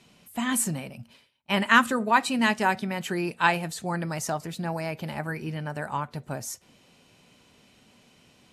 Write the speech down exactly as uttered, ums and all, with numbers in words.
Fascinating. And after watching that documentary, I have sworn to myself, there's no way I can ever eat another octopus.